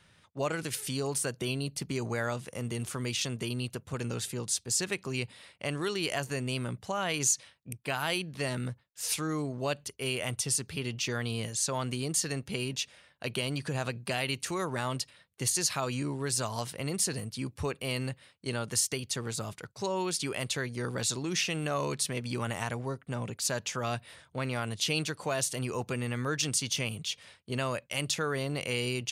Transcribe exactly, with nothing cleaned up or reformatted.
what are the fields that they need to be aware of and the information they need to put in those fields specifically, and really, as the name implies, guide them through what a anticipated journey is. So on the incident page, again, you could have a guided tour around this is how you resolve an incident. You put in, you know, the states are resolved or closed. You enter your resolution notes. Maybe you want to add a work note, et cetera. When you're on a change request and you open an emergency change, you know, enter in a